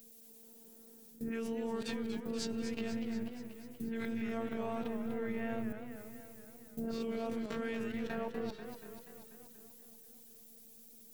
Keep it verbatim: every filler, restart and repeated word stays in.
Dear Lord, who was in the beginning, you would be our God and very end. And Lord God, we pray that you help us.